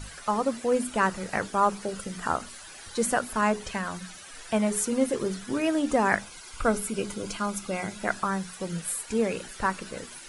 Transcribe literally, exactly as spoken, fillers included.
All the boys gathered at Rob Fulton's house, just outside town, and as soon as it was really dark, proceeded to the town square, their arms full of mysterious packages.